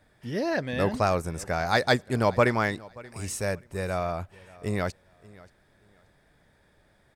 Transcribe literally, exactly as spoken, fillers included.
Yeah, man. No clouds in the sky. I, I you know, a buddy of mine, he said that, uh, you know,